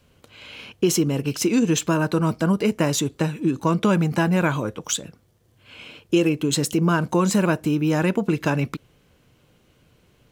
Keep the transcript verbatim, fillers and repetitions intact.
Esimerkiksi Yhdysvallat on ottanut etäisyyttä Y K:n toimintaan ja rahoitukseen. Erityisesti maan konservatiivi- ja republikaani